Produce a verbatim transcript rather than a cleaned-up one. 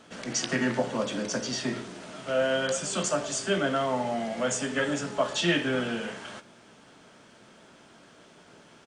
Et que c'était bien pour toi, tu vas être satisfait? euh, C'est sûr, satisfait. Maintenant, on va essayer de gagner cette partie et de...